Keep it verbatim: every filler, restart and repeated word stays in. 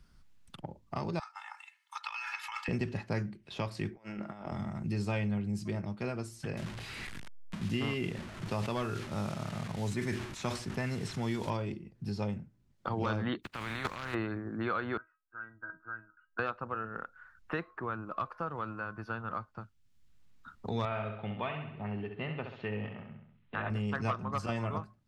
او أو لا، كنت اقول ان الفرونت اند بتحتاج شخص يكون ديزاينر نسبيا او كده، بس آه، اه. دي تعتبر آه، وظيفة شخص تاني اسمه يو اي ديزاين. هو ده ليه طب اليو اي اليو اي يو ديزاين ده ديزاينر ده يعتبر تك ولا اكتر ولا ديزاينر اكتر؟ هو كومباين يعني الاتنين، بس آه، يعني يعني بيحتاج لا برمجة في ديزاينر الموضوع؟ اكتر.